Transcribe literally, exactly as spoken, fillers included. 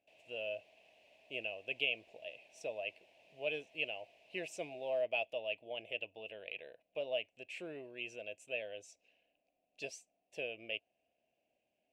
the, you know, the gameplay. So, like, what is, you know, here's some lore about the, like, one-hit obliterator. But, like, the true reason it's there is just to make